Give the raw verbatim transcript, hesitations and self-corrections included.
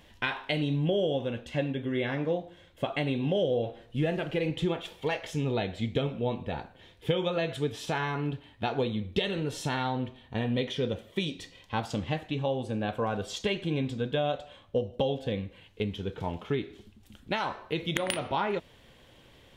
at any more than a ten degree angle. For any more, you end up getting too much flex in the legs. You don't want that. Fill the legs with sand, that way you deaden the sound, and then make sure the feet have some hefty holes in there for either staking into the dirt or bolting into the concrete. Now, if you don't want to buy your